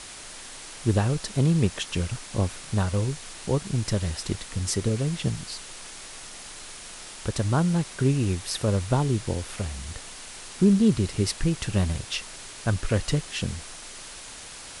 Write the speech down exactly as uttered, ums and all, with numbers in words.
without any mixture of narrow or interested considerations. But a man that grieves for a valuable friend, who needed his patronage and protection,